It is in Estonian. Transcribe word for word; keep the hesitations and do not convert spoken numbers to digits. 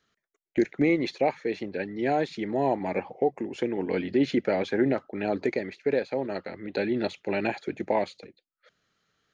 Türkmeenist rahvaesindaja Niazi Maamar Oglu sõnul oli teisipäevase rünnaku näol tegemist veresaunaga, mida linnas pole nähtud juba aastaid.